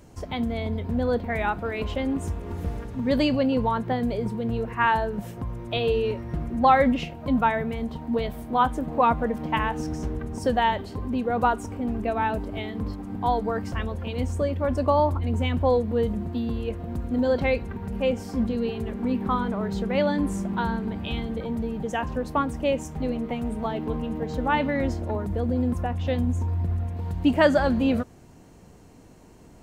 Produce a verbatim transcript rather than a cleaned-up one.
And then military operations. Really, when you want them is when you have a large environment with lots of cooperative tasks so that the robots can go out and all work simultaneously towards a goal. An example would be, in the military case, doing recon or surveillance, um, and in the disaster response case, doing things like looking for survivors or building inspections. Because of the